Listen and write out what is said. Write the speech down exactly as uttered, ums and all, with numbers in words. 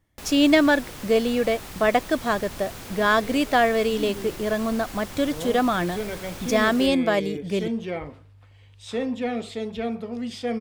ചീനമർഗ് ഗലിയുടെ വടക്ക് ഭാഗത്ത് ഗാഗ്രി താഴ്വരയിലേക്ക് ഇറങ്ങുന്ന മറ്റൊരു ചുരമാണ് ജാമിയൻവാലി ഗലി.